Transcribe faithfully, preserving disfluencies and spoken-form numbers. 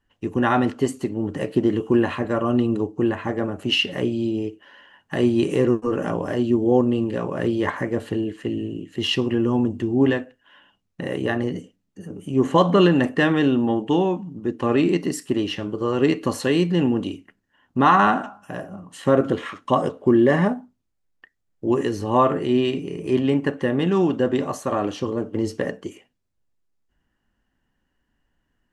يكون عامل تيستنج ومتأكد ان كل حاجة رانينج وكل حاجة ما فيش اي اي ايرور او اي وارنينج او اي حاجة في ال في ال في الشغل اللي هو مديهولك. آه، يعني يفضل انك تعمل الموضوع بطريقة اسكليشن، بطريقة تصعيد للمدير، مع آه، فرد الحقائق كلها، واظهار ايه ايه اللي انت بتعمله، وده بيأثر على شغلك بنسبة قد ايه.